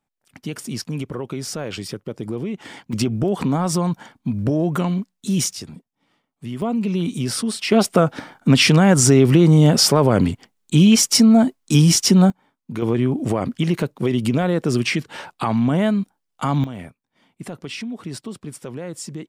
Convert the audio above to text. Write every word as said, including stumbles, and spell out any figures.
текст из книги пророка Исаии, шестьдесят пятой главы, где Бог назван Богом истины. В Евангелии Иисус часто начинает заявление словами «Истина, истина, говорю вам». Или, как в оригинале это звучит «Амен, амен». Итак, почему Христос представляет себя